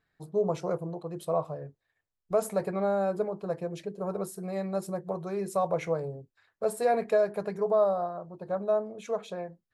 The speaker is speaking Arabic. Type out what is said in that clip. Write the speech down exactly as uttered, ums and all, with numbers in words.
مصدومه شويه في النقطه دي بصراحه يعني. بس لكن انا زي ما قلت لك، هي مشكلتي الوحيده بس ان هي الناس هناك برضو ايه صعبه شويه يعني. بس يعني ك- كتجربه متكامله مش وحشه يعني.